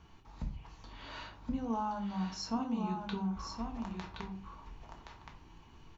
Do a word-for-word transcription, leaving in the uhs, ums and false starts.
милана с вами ютуб